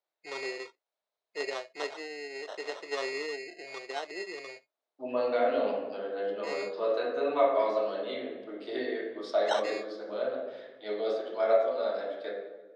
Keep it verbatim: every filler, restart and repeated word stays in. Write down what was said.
Maneiro. Legal. Mas e, você já chegou a ler o mangá dele ou não? O mangá não, na verdade não. Eu tô até dando uma pausa no anime, porque eu saio uma vez por semana e eu gosto de maratonar, né? Porque